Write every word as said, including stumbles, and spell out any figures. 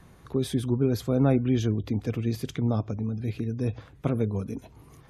koje su izgubile svoje najbliže u tim terorističkim napadima dve hiljade prve godine.